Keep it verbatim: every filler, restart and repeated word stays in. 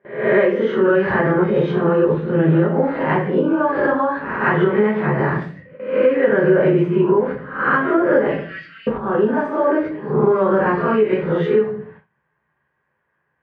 رئیس شورای خدمات اجتماعی استرالیا گفت که از این یافته‌ها ترجمه نکرده است. وی به رادیو ای بی سی گفت افراد در پایین و ثابت مراقبت‌های بهداشتی